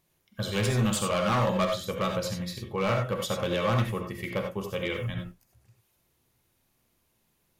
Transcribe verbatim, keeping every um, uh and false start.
Església d'una sola nau amb absis de planta semicircular, capçat a llevant i fortificat posteriorment.